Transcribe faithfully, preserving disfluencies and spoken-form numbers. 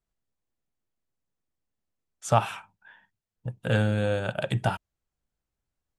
صح. آه، انت